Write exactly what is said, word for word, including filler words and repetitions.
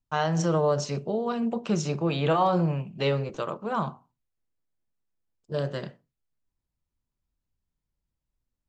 자연스러워지고 행복해지고 이런 내용이더라고요. 네네.